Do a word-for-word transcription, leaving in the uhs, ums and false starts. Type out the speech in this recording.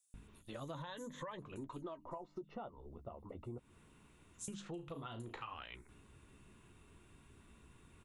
On the other hand, Franklin could not cross the channel without making it useful to mankind.